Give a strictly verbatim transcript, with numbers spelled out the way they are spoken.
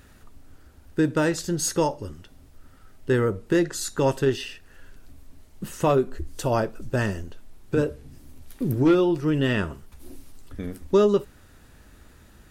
They're based in Scotland. They're a big Scottish folk type band, but world renowned. Mm. Well, the